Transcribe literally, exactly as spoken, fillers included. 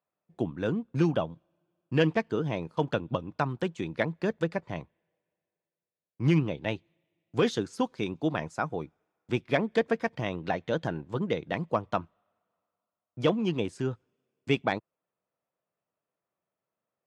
cùng lớn, lưu động, nên các cửa hàng không cần bận tâm tới chuyện gắn kết với khách hàng. Nhưng ngày nay, với sự xuất hiện của mạng xã hội, việc gắn kết với khách hàng lại trở thành vấn đề đáng quan tâm. Giống như ngày xưa, việc bạn